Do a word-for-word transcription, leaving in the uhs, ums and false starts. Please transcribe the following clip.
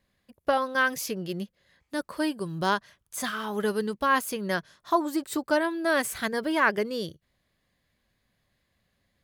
ꯑꯄꯤꯛꯄ ꯑꯉꯥꯡꯁꯤꯡꯒꯤꯅꯤ꯫ ꯅꯈꯣꯏꯒꯨꯝꯕ ꯆꯥꯎꯔꯕ ꯅꯨꯄꯥꯁꯤꯡꯅ ꯍꯧꯖꯤꯛꯁꯨ ꯀꯔꯝꯅ ꯁꯥꯟꯅꯕ ꯌꯥꯒꯅꯤ?